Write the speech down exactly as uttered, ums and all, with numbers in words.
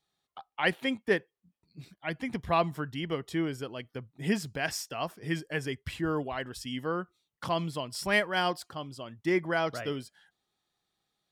I think that I think the problem for Debo too is that like the his best stuff, his as a pure wide receiver, comes on slant routes, comes on dig routes, right. those